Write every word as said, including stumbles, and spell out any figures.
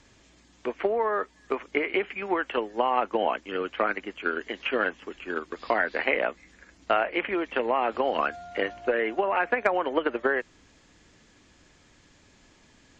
before, if you were to log on, you know, trying to get your insurance, which you're required to have, uh, if you were to log on and say, well, I think I want to look at the various